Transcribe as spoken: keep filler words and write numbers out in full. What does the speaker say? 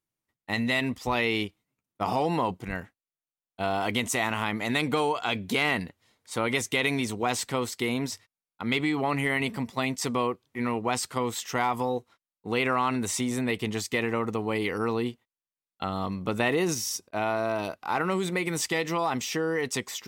and then play the home opener uh, against Anaheim, and then go again. So I guess getting these West Coast games, uh, maybe we won't hear any complaints about, you know, West Coast travel later on in the season. They can just get it out of the way early. Um, but that is, uh, I don't know who's making the schedule. I'm sure it's ext-